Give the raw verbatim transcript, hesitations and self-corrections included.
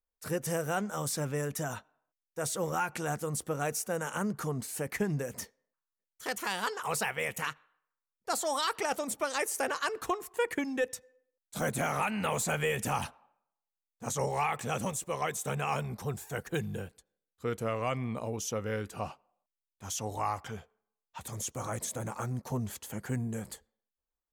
Tritt heran, Auserwählter. Das Orakel hat uns bereits deine Ankunft verkündet. Tritt heran, Auserwählter. Das Orakel hat uns bereits deine Ankunft verkündet. Tritt heran, Auserwählter. Das Orakel hat uns bereits deine Ankunft verkündet. Tritt heran, Auserwählter. Das Orakel hat uns bereits deine Ankunft verkündet.